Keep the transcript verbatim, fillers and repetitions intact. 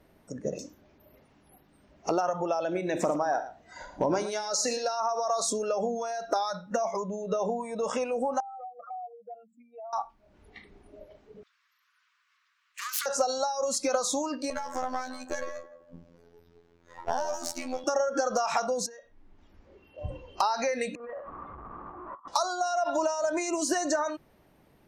करेंगे। अल्लाह रब्बुल आलमीन ने फरमाया वमन यासिल्लाह व रसूलहु व यतअद्दा हुदूदहु युदखिलहु नारन खालिदन फीहा। अल्लाह और उसके रसूल की नाफरमानी करे और उसकी मुकर्रर करदा हदों से आगे निकले, अल्लाह रब्बुल आलमीन उसे जहन्नम